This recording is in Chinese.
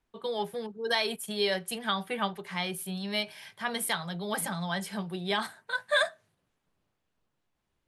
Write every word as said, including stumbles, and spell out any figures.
跟我父母住在一起，也经常非常不开心，因为他们想的跟我想的完全不一样。